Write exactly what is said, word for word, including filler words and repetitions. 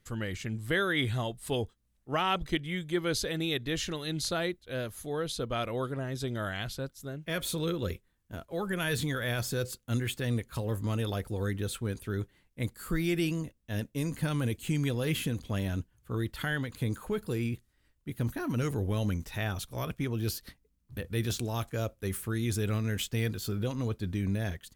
information. Very helpful. Rob, could you give us any additional insight uh, for us about organizing our assets then? Absolutely. Uh, organizing your assets, understanding the color of money like Lori just went through, and creating an income and accumulation plan for retirement can quickly become kind of an overwhelming task. A lot of people just, they just lock up, they freeze, they don't understand it, so they don't know what to do next.